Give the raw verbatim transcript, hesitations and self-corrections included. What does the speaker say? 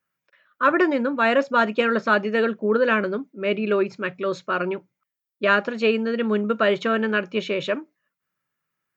അവിടെ നിന്നും വൈറസ് ബാധിക്കാനുള്ള സാധ്യതകൾ കൂടുതലാണെന്നും മേരി ലോയിസ് മക്ലോസ് പറഞ്ഞു. യാത്ര ചെയ്യുന്നതിന് മുൻപ് പരിശോധന നടത്തിയ ശേഷം